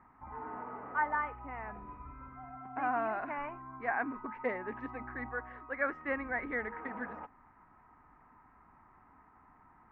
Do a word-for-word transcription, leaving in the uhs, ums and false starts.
I like him. Are uh, you okay? Yeah, I'm okay. There's just a creeper. Like, I was standing right here and a creeper just